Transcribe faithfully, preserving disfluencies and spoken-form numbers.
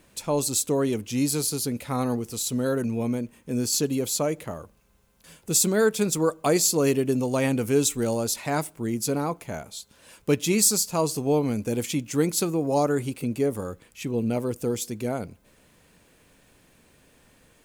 tells the story of Jesus' encounter with the Samaritan woman in the city of Sychar. The Samaritans were isolated in the land of Israel as half-breeds and outcasts. But Jesus tells the woman that if she drinks of the water he can give her, she will never thirst again.